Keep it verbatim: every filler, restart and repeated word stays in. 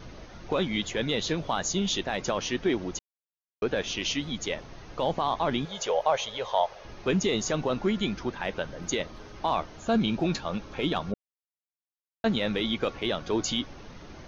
关于全面深化新时代教师队伍的实施意见，高发二零一九二十一号文件相关规定出台本文件。二、三名工程培养目三年为一个培养周期。